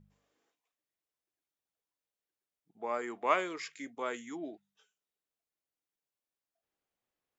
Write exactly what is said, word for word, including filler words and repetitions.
Баю-баюшки, баю.